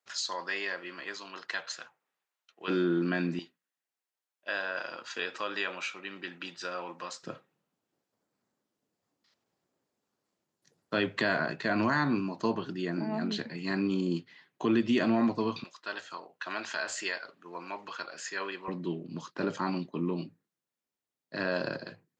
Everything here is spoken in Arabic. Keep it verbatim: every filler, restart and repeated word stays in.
في السعودية بيميزهم الكبسة والمندي. آه في إيطاليا مشهورين بالبيتزا والباستا. طيب ك... كأنواع المطابخ دي يعني يعني ش- يعني كل دي أنواع مطابخ مختلفة، وكمان في آسيا، والمطبخ الآسيوي برضو مختلف عنهم كلهم. آه